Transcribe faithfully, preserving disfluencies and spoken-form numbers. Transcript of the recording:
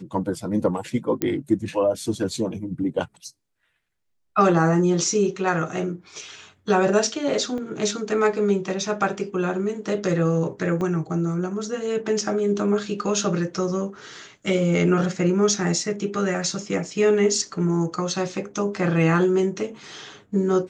con pensamiento mágico? ¿Qué, qué tipo de asociaciones implica? Hola, Daniel. Sí, claro. em, La verdad es que es un, es un tema que me interesa particularmente, pero, pero bueno, cuando hablamos de pensamiento mágico, sobre todo eh, nos referimos a ese tipo de asociaciones como causa-efecto que realmente no